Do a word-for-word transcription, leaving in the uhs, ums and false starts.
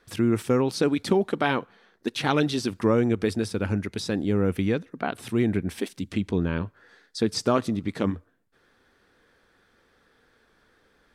through referrals. So we talk about the challenges of growing a business at one hundred percent year over year. There are about three hundred fifty people now. So it's starting to become